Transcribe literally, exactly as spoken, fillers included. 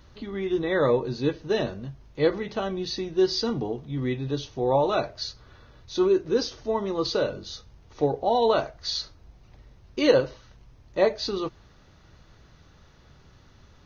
You read an arrow as if then, every time you see this symbol, you read it as for all x. So it, this formula says, for all x, if x is a